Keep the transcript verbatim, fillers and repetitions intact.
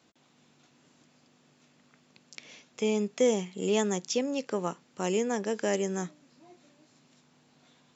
тнт лена темникова полина гагарина